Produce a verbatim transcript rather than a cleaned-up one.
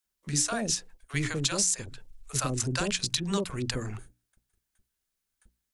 Besides, we have just said that the Duchess did not return.